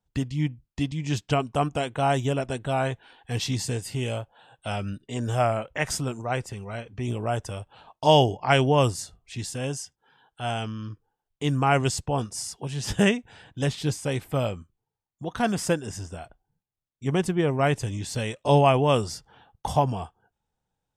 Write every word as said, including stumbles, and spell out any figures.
did you did you just dump dump that guy, yell at that guy? And she says here, um, in her excellent writing, right, being a writer, oh, I was, she says, um, in my response, what'd you say? Let's just say firm. What kind of sentence is that? You're meant to be a writer and you say, oh, I was, comma,